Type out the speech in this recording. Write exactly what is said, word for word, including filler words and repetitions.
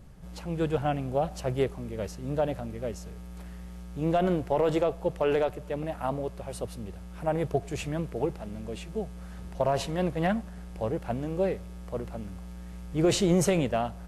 창조주 하나님과 자기의 관계가 있어요. 인간의 관계가 있어요. 인간은 버러지 같고 벌레 같기 때문에 아무것도 할 수 없습니다. 하나님이 복 주시면 복을 받는 것이고 벌하시면 그냥 벌을 받는 거예요. 벌을 받는 거. 이것이 인생이다.